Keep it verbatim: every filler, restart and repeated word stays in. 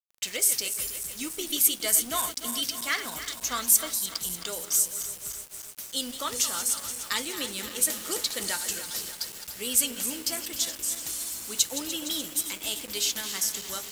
Characteristic, U P V C does not, indeed cannot, transfer heat indoors. In contrast, aluminium is a good conductor of heat, raising room temperatures, which only means an air conditioner has to work